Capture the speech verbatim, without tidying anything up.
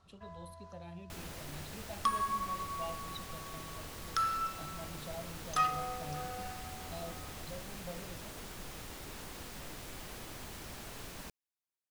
बच्चों को दोस्त की तरह ही ट्रीट करना चाहिए ताकि वो अपनी हर एक बात उनसे कर पाएँ, अपना विचार उनके आगे रख पाएँ और जब वो बड़े